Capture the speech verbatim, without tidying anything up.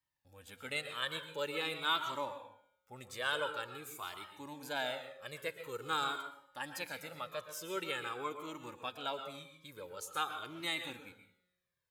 म्हजेकडेन आनीक पर्याय ना खरो, पूण ज्या लोकांनी फारीक करूंक जाय आनी ते करनात तांचेखातीर म्हाका चड येणावळ कर भरपाक लावपी ही वेवस्था अन्याय करपी.